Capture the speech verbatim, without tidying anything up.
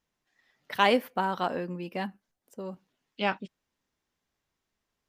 Greifbarer irgendwie, gell? So. Ja.